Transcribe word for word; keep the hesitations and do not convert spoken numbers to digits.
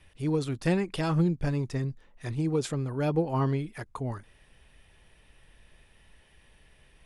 He was Lieutenant Calhoun Pennington, and he was from the rebel army at Corinth.